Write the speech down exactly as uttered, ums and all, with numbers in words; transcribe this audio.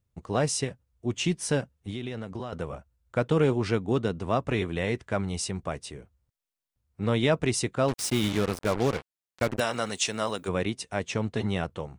классе учится Елена Гладова, которая уже года два проявляет ко мне симпатию. Но я пресекал все ее разговоры, когда она начинала говорить о чем-то не о том.